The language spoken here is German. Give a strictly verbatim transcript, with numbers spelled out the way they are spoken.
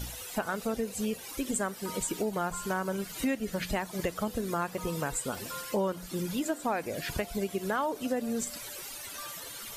verantwortet sie die gesamten S E O-Maßnahmen für die Verstärkung der Content-Marketing-Maßnahmen. Und in dieser Folge sprechen wir genau über News